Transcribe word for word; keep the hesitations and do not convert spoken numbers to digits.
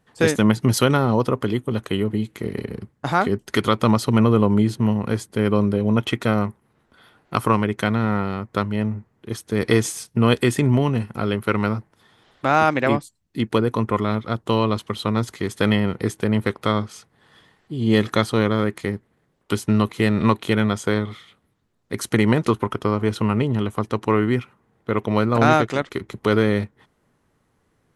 Sí, Este, me, me suena a otra película que yo vi que, ajá, que, que trata más o menos de lo mismo, este, donde una chica afroamericana también, este, es, no, es inmune a la enfermedad y, ah, y, miramos. y puede controlar a todas las personas que estén, en- estén infectadas. Y el caso era de que, pues, no quieren, no quieren hacer experimentos porque todavía es una niña, le falta por vivir. Pero como es la Ah, única que, claro. que, que puede